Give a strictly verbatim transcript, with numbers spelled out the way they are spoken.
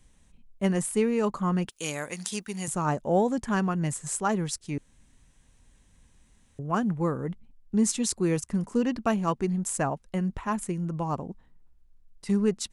in a serio-comic air and keeping his eye all the time on Missus Sliderskew. One word, Mister Squeers concluded by helping himself and passing the bottle, to which